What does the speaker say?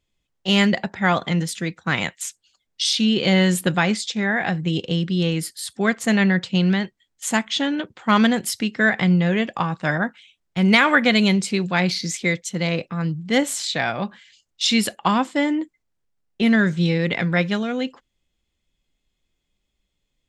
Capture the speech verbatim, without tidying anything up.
and apparel industry clients. She is the vice chair of the A B A's Sports and Entertainment section, prominent speaker, and noted author. And now we're getting into why she's here today on this show. She's often interviewed and regularly